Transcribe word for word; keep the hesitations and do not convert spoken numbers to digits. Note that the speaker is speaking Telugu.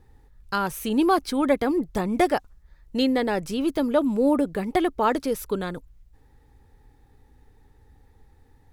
ఆ సినిమా చూడటం దండగ. నిన్న నా జీవితంలో మూడు గంటలు పాడు చేసుకున్నాను.